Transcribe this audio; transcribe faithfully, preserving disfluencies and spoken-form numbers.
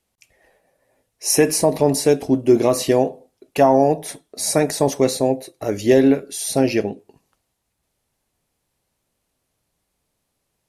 sept cent trente-sept route de Gracian, quarante, cinq cent soixante à Vielle-Saint-Girons